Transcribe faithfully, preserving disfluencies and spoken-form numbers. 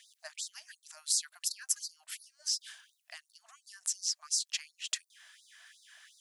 Firstly, in those circumstances, your feelings and your answers must change too.